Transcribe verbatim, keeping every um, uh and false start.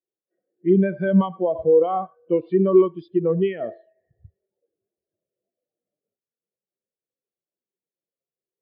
Είναι θέμα που αφορά το σύνολο της κοινωνίας.